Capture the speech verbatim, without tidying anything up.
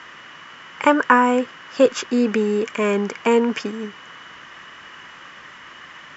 M I H E B and N P